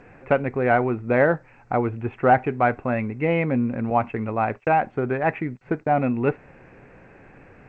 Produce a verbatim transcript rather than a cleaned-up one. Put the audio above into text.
Technically, I was there. I was distracted by playing the game and, and watching the live chat. So to actually sit down and listen